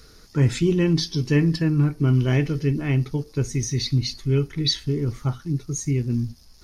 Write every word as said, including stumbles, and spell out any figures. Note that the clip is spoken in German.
Bei vielen Studenten hat man leider den Eindruck, dass sie sich nicht wirklich für ihr Fach interessieren.